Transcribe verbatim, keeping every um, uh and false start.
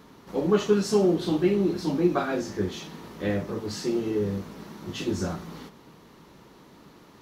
Algumas coisas são, são, bem, são bem básicas é, para você utilizar.